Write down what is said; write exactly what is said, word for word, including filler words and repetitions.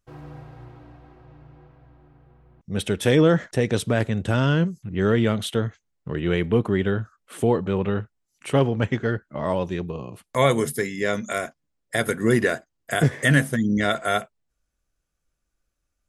Mister Taylor, take us back in time. You're a youngster. Were you a book reader, fort builder, troublemaker, or all of the above? I was the um, uh, avid reader. Uh, anything uh, uh,